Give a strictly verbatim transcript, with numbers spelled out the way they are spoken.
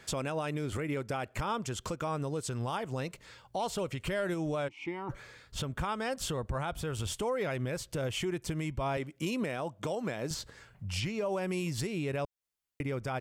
It's on L I News Radio dot com. Just click on the Listen Live link. Also, if you care to uh, share some comments or perhaps there's a story I missed, uh, shoot it to me by email, Gomez, G O M E Z, at L I News Radio dot com.